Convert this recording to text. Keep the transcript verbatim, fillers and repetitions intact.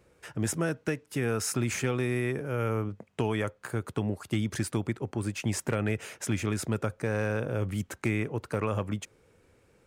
My jsme teď slyšeli to, jak k tomu chtějí přistoupit opoziční strany. Slyšeli jsme také výtky od Karla Havlíčka.